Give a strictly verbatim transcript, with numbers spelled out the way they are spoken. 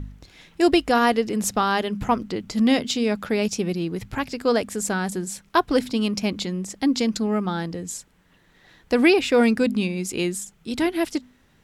You'll be guided, inspired and prompted to nurture your creativity with practical exercises, uplifting intentions and gentle reminders. The reassuring good news is you don't have to